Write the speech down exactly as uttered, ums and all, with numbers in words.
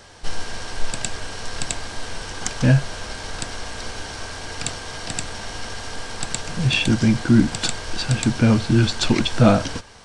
Yeah. It should have been grouped, so I should be able to just touch that.